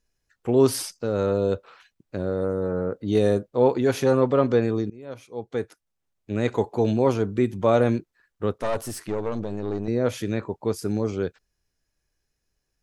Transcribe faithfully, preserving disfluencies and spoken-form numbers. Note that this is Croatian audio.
plus uh, uh, je o, još jedan obrambeni linijaš, opet neko ko može biti barem rotacijski obrambeni linijaš i neko ko se može